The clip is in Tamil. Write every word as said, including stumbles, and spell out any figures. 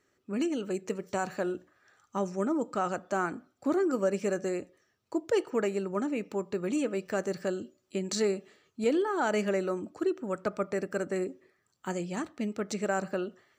வெளியில் வைத்து விட்டார்கள். அவ்வுணவுக்காகத்தான் குரங்கு வருகிறது. குப்பை கூடையில் உணவை போட்டு வெளியே வைக்காதீர்கள் என்று எல்லா அறைகளிலும் குறிப்பு ஒட்டப்பட்டிருக்கிறது. அதை யார் பின்பற்றுகிறார்கள்?